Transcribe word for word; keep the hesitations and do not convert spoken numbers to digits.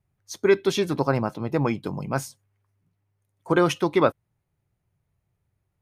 スプレッドシートとかにまとめてもいいと思います。これをしておけば